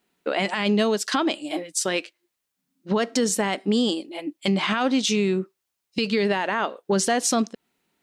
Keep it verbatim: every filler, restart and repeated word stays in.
and I know it's coming. And it's like, what does that mean? And and how did you figure that out? Was that something